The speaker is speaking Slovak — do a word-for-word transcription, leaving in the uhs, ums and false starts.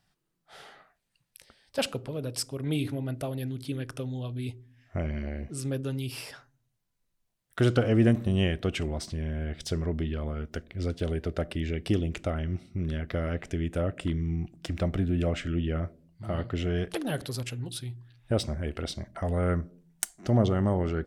Ťažko povedať, skôr my ich momentálne nutíme k tomu, aby hej, hej. sme do nich... Akože to evidentne nie je to, čo vlastne chcem robiť, ale tak zatiaľ je to taký, že killing time, nejaká aktivita, kým, kým tam prídu ďalší ľudia. A akože... Tak nejak to začať musí. Jasné, hej, presne. Ale to ma zaujímalo, že